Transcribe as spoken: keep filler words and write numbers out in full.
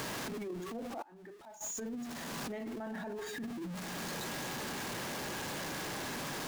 Biotope angepasst sind, nennt man Halophyten.